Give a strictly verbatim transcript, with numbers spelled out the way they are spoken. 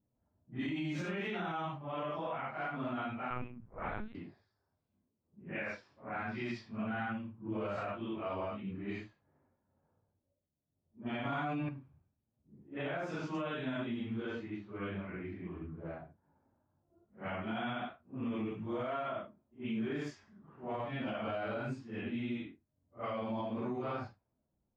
Di semifinal, Maroko akan menantang Prancis. Yes, Prancis menang dua satu lawan Inggris. Memang ya sesuai dengan ini juga sih, sesuai dengan prediksi juga. Karena menurut gua Inggris squadnya nggak balance, jadi kalau mau merubah